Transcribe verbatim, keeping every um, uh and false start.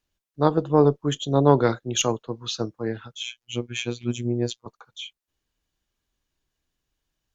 Nawet wolę pójść na nogach, niż autobusem pojechać, żeby się z ludźmi nie spotkać.